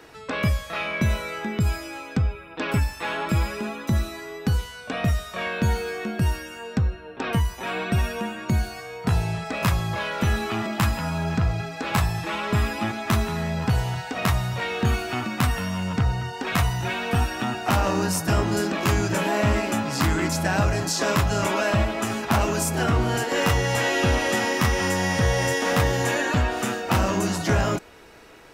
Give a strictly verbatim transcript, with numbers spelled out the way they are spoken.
Stumbling through the haze, you reached out and shoved the way. I was stumbling, I was drowning.